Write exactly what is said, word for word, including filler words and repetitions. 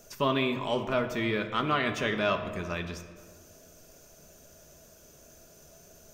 It's funny, all the power to you. I'm not gonna check it out because I just